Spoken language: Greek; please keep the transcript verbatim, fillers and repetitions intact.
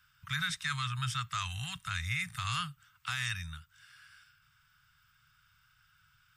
Ο Κλήρας και έβαζε μέσα τα ο, τα ι, τα α, αέρινα.